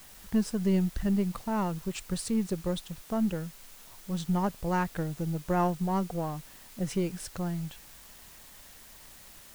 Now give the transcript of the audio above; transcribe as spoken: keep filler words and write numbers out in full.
Because of the impending cloud which precedes a burst of thunder, was not blacker than the brow of Magua as he exclaimed,